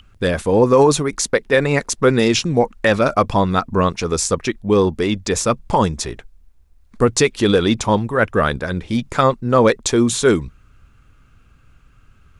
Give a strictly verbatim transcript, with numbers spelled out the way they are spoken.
Therefore, those who expect any explanation whatever upon that branch of the subject will be disappointed. Particularly Tom Gradgrind, and he can't know it too soon.